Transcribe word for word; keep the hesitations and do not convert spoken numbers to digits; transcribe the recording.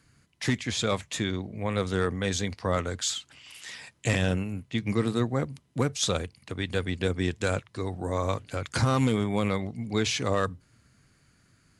treat yourself to one of their amazing products. And you can go to their web website, w w w dot go raw dot com. And we want to wish our